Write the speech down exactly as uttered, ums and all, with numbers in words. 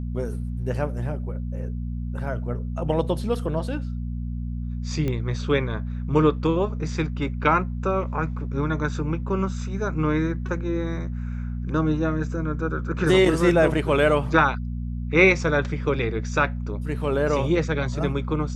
Pues, deja, deja, eh, deja de acuerdo. ¿A Molotov sí los conoces? Sí, me suena. Molotov es el que canta. Ay, es una canción muy conocida. No es esta que. No me llames esta. No, que no Sí, sí, el la de nombre. Frijolero. Ya, esa la del frijolero, exacto. Frijolero. Sí, esa canción es Ajá. muy conocida.